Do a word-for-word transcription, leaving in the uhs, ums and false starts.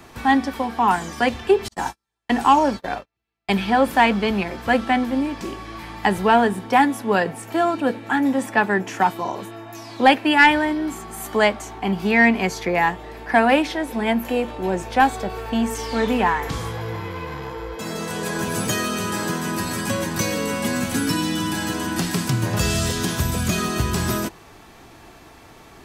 plentiful farms like Ipsha and Olive Grove, and hillside vineyards like Benvenuti, as well as dense woods filled with undiscovered truffles. Like the islands, Split, and here in Istria, Croatia's landscape was just a feast for the eyes.